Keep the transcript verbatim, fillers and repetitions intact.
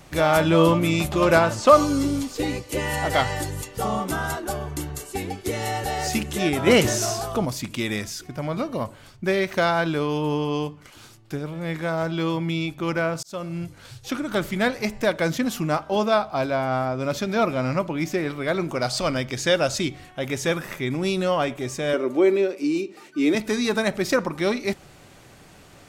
Regalo mi corazón. Si quieres, acá. Tómalo. Si quieres. Si quieres. ¿Cómo si quieres? ¿Que estamos locos? Déjalo. Te regalo mi corazón. Yo creo que al final esta canción es una oda a la donación de órganos, ¿no? Porque dice, regalo un corazón, hay que ser así, hay que ser genuino, hay que ser bueno. Y, y en este día tan especial, porque hoy es